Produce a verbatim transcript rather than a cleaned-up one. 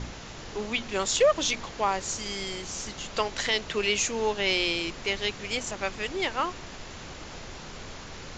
Oui, bien sûr, j'y crois. Si, si tu t'entraînes tous les jours et t'es régulier, ça va venir, hein.